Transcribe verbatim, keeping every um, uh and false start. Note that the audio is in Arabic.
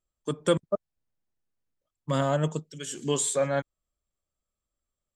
كنت ما انا كنت بش... بص انا